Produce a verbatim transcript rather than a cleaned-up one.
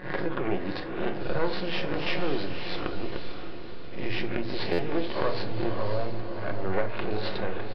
agreed that Elsa should have chosen this route, you should be distinguished crossing the line at miraculous turns.